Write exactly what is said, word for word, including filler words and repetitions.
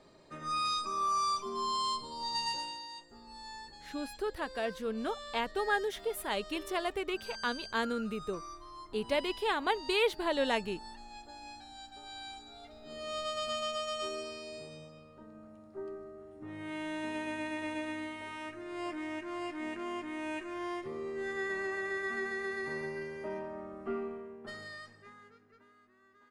সুস্থ থাকার জন্য এত মানুষকে সাইকেল চালাতে দেখে আমি আনন্দিত। এটা দেখে আমার বেশ ভালো লাগে।